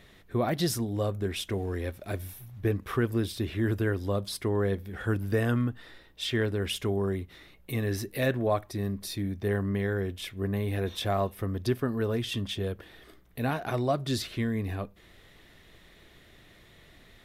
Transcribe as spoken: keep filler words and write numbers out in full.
who I just love their story. I've, I've been privileged to hear their love story. I've heard them share their story. And as Ed walked into their marriage, Renee had a child from a different relationship. And I, I love just hearing how